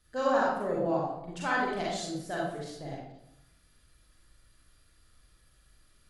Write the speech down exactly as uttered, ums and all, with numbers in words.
Go out for a walk and try to catch some self-respect.